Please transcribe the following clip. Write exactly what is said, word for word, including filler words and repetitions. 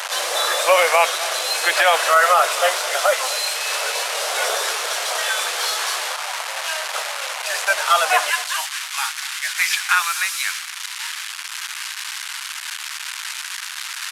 Love it, man. Good job. Thank you very much. Thanks, guys. Just an aluminium top black. It's aluminium.